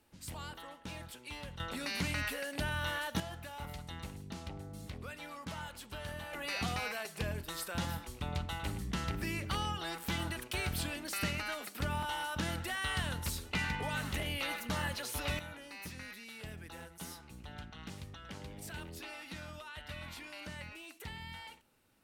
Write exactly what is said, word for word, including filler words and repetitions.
Smile from ear to ear. You drink another cup when you're about to bury all that dirty stuff. The only thing that keeps you in a state of providence, one day it might just turn into the evidence. It's up to you.